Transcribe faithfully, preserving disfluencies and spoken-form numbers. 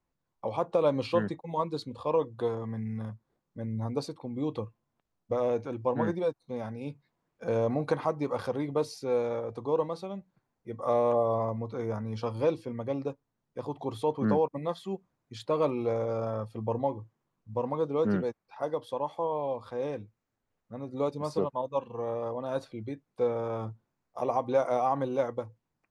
او حتى لا مش شرط مم. يكون مهندس متخرج من من هندسه كمبيوتر. بقت البرمجه مم. دي بقت يعني ايه، آه، ممكن حد يبقى خريج بس آه، تجاره مثلا، يبقى مت- يعني شغال في المجال ده، ياخد كورسات مم. ويطور من نفسه، يشتغل آه، في البرمجه. البرمجه دلوقتي مم. بقت حاجه بصراحه خيال. انا دلوقتي مثلا بالظبط. اقدر آه، وانا قاعد في البيت آه، العب لع- اعمل لعبه،